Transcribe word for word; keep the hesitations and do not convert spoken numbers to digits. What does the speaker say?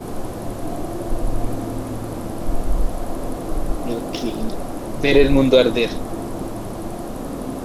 Ok. Ver el mundo arder.